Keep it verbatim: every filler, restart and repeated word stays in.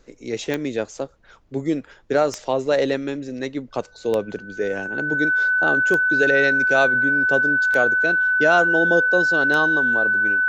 yaşayamayacaksak bugün biraz fazla eğlenmemizin ne gibi katkısı olabilir bize yani? Hani bugün tamam çok güzel eğlendik abi, günün tadını çıkardık falan. Yarın olmadıktan sonra ne anlamı var bugünün?